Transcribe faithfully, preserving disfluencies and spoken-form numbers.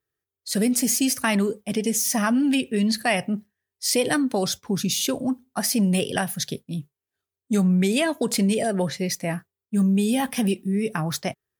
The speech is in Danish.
Så vend til sidst regn ud, at det er det samme, vi ønsker af den, selvom vores position og signaler er forskellige. Jo mere rutineret vores hest er, jo mere kan vi øge afstand.